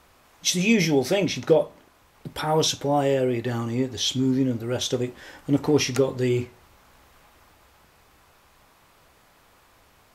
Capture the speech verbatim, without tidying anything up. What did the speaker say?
It's the usual things. You've got the power supply area down here, the smoothing and the rest of it, and of course you've got the